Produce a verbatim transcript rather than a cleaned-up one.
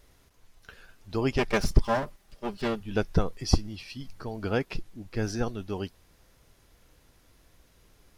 Dorica Castra provient du latin et signifie camp grec ou caserne dorique.